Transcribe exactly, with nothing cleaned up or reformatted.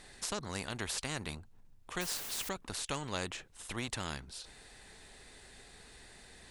Suddenly understanding, Chris struck the stone ledge three times.